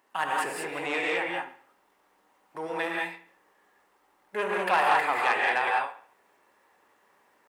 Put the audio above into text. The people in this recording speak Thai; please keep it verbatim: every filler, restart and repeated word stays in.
อ่านหนังสือพิมพ์วันนี้หรือยังรู้ไหมเรื่องมันกลายเป็นข่าวใหญ่ไปแล้ว